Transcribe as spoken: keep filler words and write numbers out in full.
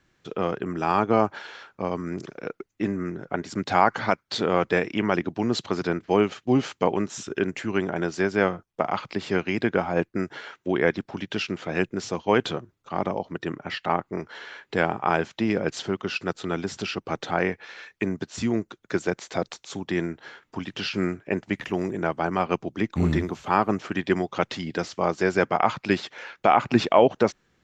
äh, im Lager. Ähm, äh, in, an diesem Tag hat äh, der ehemalige Bundespräsident Wolf, Wulff bei uns in Thüringen eine sehr, sehr beachtliche Rede gehalten, wo er die politischen Verhältnisse heute, gerade auch mit dem Erstarken der AfD als völkisch-nationalistische Partei, in Beziehung gesetzt hat zu den politischen Entwicklungen in der Weimarer Republik und den Mhm. Gefahren für die Demokratie. Das war sehr, sehr beachtlich. Beachtlich auch, dass